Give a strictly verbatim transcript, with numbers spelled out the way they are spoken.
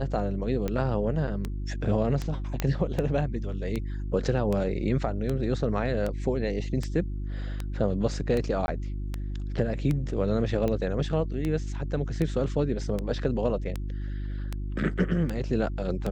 سألت على المواعيد بقول لها هو انا هو انا صح كده ولا انا بهبد ولا ايه؟ قلت لها هو ينفع انه يوصل يوصل معايا فوق ال عشرين ستيب؟ فبتبص كده قالت لي اه عادي. قلت لها اكيد ولا انا ماشي غلط؟ يعني ماشي غلط قولي لي، بس حتى ممكن اسيب سؤال فاضي بس ما بقاش كاتبه غلط يعني. قالت لي لا انت